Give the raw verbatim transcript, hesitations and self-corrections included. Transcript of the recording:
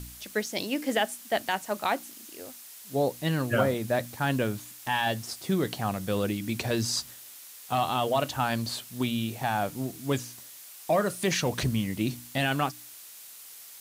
one hundred percent you because that's that that's how God sees you. Well, in a yeah. way, that kind of adds to accountability because uh, a lot of times we have with artificial community, and I'm not